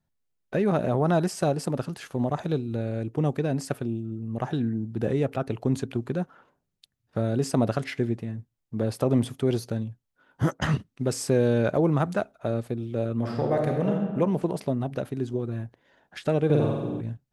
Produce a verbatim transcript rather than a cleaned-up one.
ايوه، هو انا لسه لسه ما دخلتش في مراحل ال- البونه وكده، انا لسه في المراحل البدائيه بتاعه الكونسبت وكده، فلسه ما دخلتش ريفيت يعني، بستخدم سوفت ويرز تانية. بس آه، اول ما هبدا آه، في المشروع بقى كبنى، اللي هو المفروض اصلا هبدا فيه الاسبوع ده يعني، هشتغل ريفيت على طول يعني.